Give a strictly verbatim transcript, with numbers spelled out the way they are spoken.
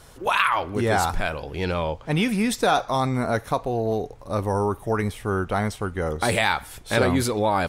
wow with yeah. this pedal, you know. And you've used that on a couple of our recordings for Dinosaur Ghost. I have, so. And I use it live.